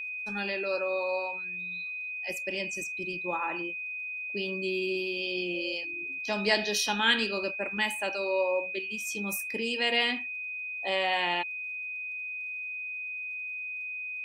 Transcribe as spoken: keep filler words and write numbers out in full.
sono le loro mh, esperienze spirituali. Quindi c'è un viaggio sciamanico che per me è stato bellissimo scrivere. eh,